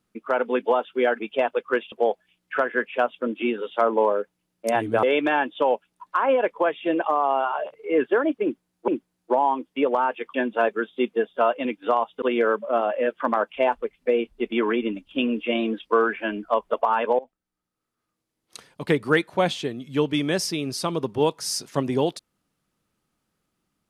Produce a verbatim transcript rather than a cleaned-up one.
incredibly blessed we are to be Catholic Christian, treasure chest from Jesus our Lord. And amen. Uh, amen. So I had a question. Uh, is there anything wrong theologians? I've received this uh, inexhaustively or uh, from our Catholic faith to be reading the King James Version of the Bible? Okay, great question. You'll be missing some of the books from the Old